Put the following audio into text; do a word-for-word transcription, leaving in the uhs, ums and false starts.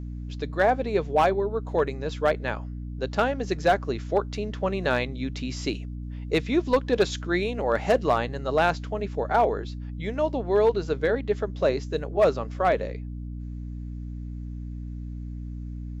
There's the gravity of why we're recording this right now. The time is exactly fourteen twenty-nine U T C. If you've looked at a screen or a headline in the last twenty-four hours, you know the world is a very different place than it was on Friday.